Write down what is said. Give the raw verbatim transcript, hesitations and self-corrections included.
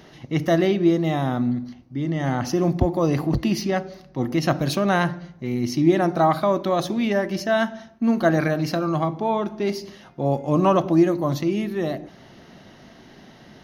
Esta ley viene a, viene a hacer un poco de justicia porque esas personas, eh, si bien han trabajado toda su vida, quizás nunca les realizaron los aportes o, o no los pudieron conseguir. Eh,